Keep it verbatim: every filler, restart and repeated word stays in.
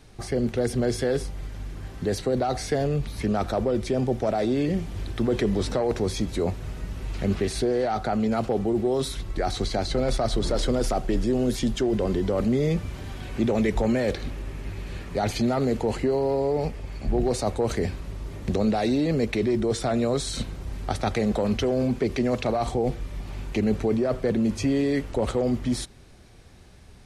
En tres meses, después de Axem, si me acabó el tiempo por allí, tuve que buscar otro sitio. Empecé a caminar por Burgos, de asociaciones a asociaciones, a pedir un sitio donde dormir y donde comer. Y al final me cogió Burgos Acoge, donde ahí me quedé dos años hasta que encontré un pequeño trabajo que me podía permitir coger un piso.